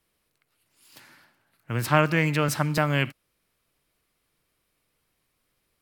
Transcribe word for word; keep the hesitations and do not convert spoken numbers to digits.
여러분, 사도행전 삼 장을